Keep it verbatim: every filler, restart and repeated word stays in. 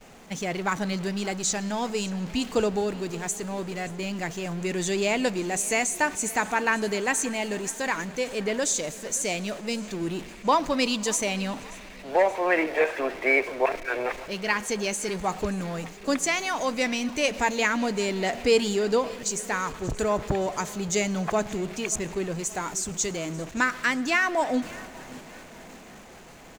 che è arrivata nel duemiladiciannove in un piccolo borgo di Castelnuovo Bilardenga che è un vero gioiello, Villa Sesta. Si sta parlando dell'Asinello Ristorante e dello chef Senio Venturi. Buon pomeriggio Senio. Buon pomeriggio a tutti, buongiorno. E grazie di essere qua con noi. Con Senio ovviamente parliamo del periodo, ci sta purtroppo affliggendo un po' a tutti per quello che sta succedendo, ma andiamo un